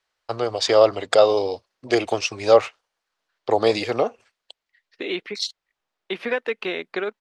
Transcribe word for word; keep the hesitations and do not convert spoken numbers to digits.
Ando demasiado al mercado del consumidor promedio, ¿no? Sí, y fi y fíjate que creo